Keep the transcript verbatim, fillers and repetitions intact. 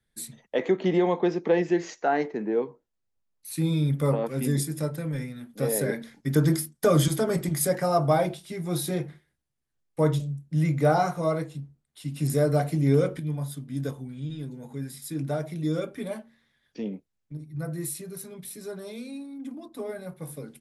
É que eu queria uma coisa para exercitar, entendeu? Sim, Tava a para fim de... exercitar também, né? Tá É, eu... certo. Então, tem que, então, justamente tem que ser aquela bike que você pode ligar a hora que, que quiser dar aquele up numa subida ruim, alguma coisa assim. Você dá aquele up, né? Sim. E na descida você não precisa nem de motor, né? Para